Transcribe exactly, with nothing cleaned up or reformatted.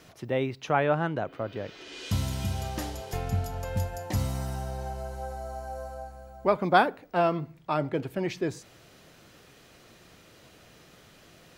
Today's Try Your Hand At project. Welcome back. Um, I'm going to finish this